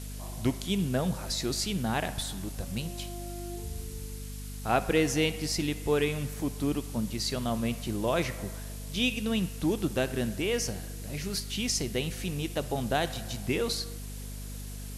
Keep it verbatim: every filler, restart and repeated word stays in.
do que não raciocinar absolutamente. Apresente-se-lhe, porém, um futuro condicionalmente lógico, digno em tudo da grandeza, da justiça e da infinita bondade de Deus.